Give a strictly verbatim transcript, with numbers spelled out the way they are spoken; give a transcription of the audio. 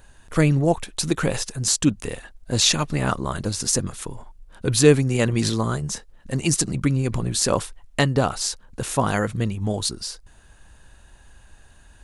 Crane walked to the crest and stood there, as sharply outlined as the semaphore, observing the enemy's lines and instantly bringing upon himself and us the fire of many Morsers.